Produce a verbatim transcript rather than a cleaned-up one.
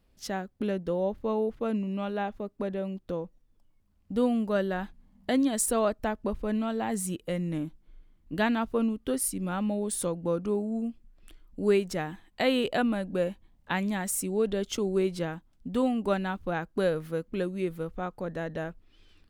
tsa kple dɔwɔƒewo ƒe nunɔla ƒe kpeɖeŋutɔ. Do ŋgɔ la, enye sewɔtakpeƒenɔla zi ene. Ghana ƒe nuto si me amewo sɔgbɔ ɖo wu Weja eye emegbe anya si woɖe tso Weja do ŋgɔ na ƒe akpe eve kple wuieve ƒe akɔdada.